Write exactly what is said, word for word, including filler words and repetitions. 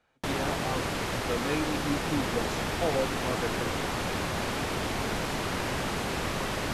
The lady who was called Mother Teresa.